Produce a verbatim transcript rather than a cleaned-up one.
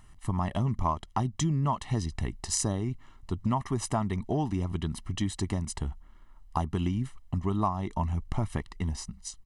For my own part, I do not hesitate to say that notwithstanding all the evidence produced against her, I believe and rely on her perfect innocence.